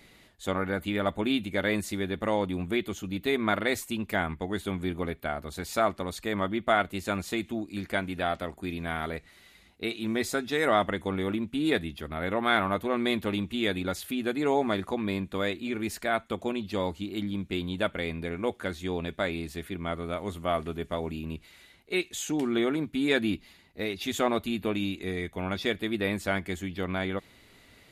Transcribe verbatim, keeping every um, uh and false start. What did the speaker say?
Sono relativi alla politica. Renzi vede Prodi, un veto su di te ma resti in campo, questo è un virgolettato, se salta lo schema bipartisan sei tu il candidato al Quirinale. E il Messaggero apre con le Olimpiadi, giornale romano, naturalmente Olimpiadi, la sfida di Roma, il commento è il riscatto con i giochi e gli impegni da prendere, l'occasione paese, firmato da Osvaldo De Paolini. E sulle Olimpiadi eh, ci sono titoli eh, con una certa evidenza anche sui giornali locali.